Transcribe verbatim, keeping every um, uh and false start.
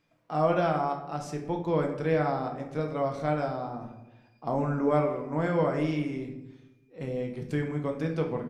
Ahora, hace poco entré a, entré a trabajar a, a un lugar nuevo ahí, eh, que estoy muy contento porque